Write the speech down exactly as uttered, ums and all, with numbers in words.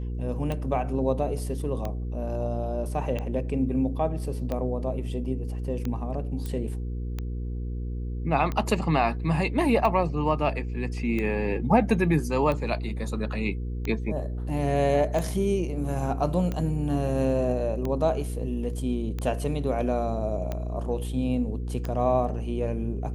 آه، هناك بعض الوظائف ستلغى، آه، صحيح، لكن بالمقابل ستظهر وظائف جديدة تحتاج مهارات مختلفة. نعم، أتفق معك. ما هي, ما هي أبرز الوظائف التي آه، مهددة بالزوال في رأيك يا صديقي ياسين؟ آه، أخي، آه، أظن أن آه، الوظائف التي تعتمد على الروتين والتكرار هي الأكثر